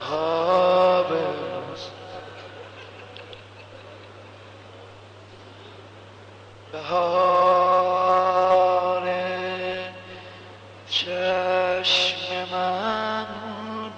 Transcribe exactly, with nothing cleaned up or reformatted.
heavens, بهار چشم من